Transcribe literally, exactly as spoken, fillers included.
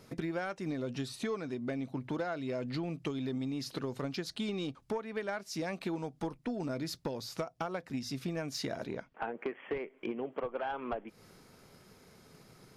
privati nella gestione dei beni culturali, ha aggiunto il ministro Franceschini, può rivelarsi anche un'opportuna risposta alla crisi finanziaria. Anche se in un programma di